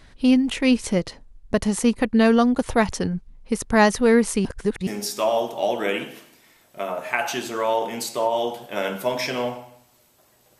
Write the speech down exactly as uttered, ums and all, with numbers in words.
He entreated, but as he could no longer threaten, his prayers were received. Installed already. Uh, hatches are all installed and functional.